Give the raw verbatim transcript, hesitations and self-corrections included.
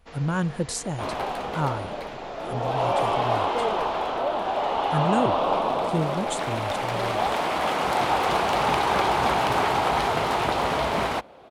a man had said, I am the light of the world. And lo, he had reached the light of the world.